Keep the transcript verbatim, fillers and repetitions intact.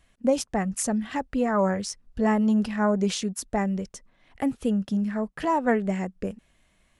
They spent some happy hours planning how they should spend it and thinking how clever they had been.